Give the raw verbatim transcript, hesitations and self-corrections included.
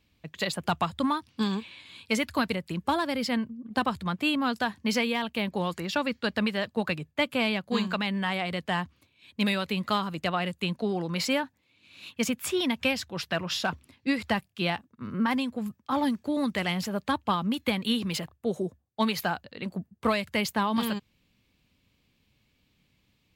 kyseistä tapahtumaa. Mm. Ja sitten kun me pidettiin palaveri sen tapahtuman tiimoilta, niin sen jälkeen kun oltiin sovittu, että mitä kukakin tekee ja kuinka mm. mennään ja edetään, niin me juotiin kahvit ja vaihdettiin kuulumisia. Ja sitten siinä keskustelussa yhtäkkiä mä niin kuin aloin kuuntelemaan sitä tapaa, miten ihmiset puhu omista niin kuin projekteistaan, omasta mm.